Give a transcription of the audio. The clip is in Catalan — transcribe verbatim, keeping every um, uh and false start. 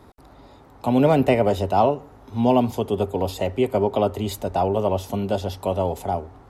Com una mantega vegetal, molt em foto de color sèpia que evoca la trista taula de les fondes Escoda o Frau.